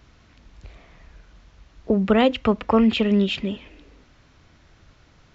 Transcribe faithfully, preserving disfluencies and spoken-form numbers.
убрать попкорн черничный